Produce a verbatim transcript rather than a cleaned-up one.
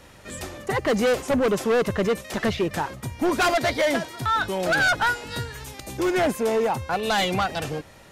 sai ka je saboda soyayya ta kaje ta kashe ka. Kuka ba take yi. To duniyar soyayya Allah ya ma karfin